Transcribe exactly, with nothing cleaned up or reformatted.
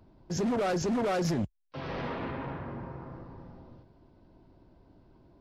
Horizon, horizon.